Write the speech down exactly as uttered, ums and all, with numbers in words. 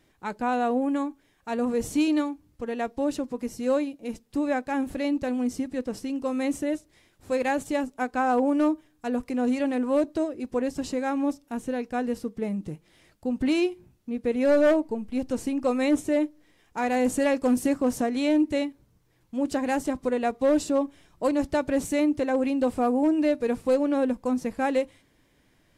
a cada uno, a los vecinos, por el apoyo, porque si hoy estuve acá enfrente al municipio estos cinco meses, fue gracias a cada uno, a los que nos dieron el voto, y por eso llegamos a ser alcalde suplente. Cumplí mi periodo, cumplí estos cinco meses, agradecer al Consejo Saliente, muchas gracias por el apoyo. Hoy no está presente Laurindo Fagunde, pero fue uno de los concejales